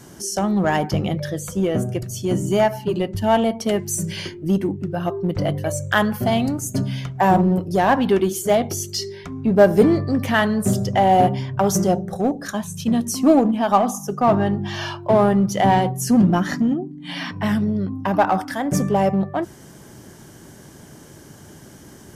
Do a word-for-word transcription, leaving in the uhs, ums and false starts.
Songwriting interessierst, gibt es hier sehr viele tolle Tipps, wie du überhaupt mit etwas anfängst, ähm, ja, wie du dich selbst überwinden kannst, äh, aus der Prokrastination herauszukommen und äh, zu machen, ähm, aber auch dran zu bleiben und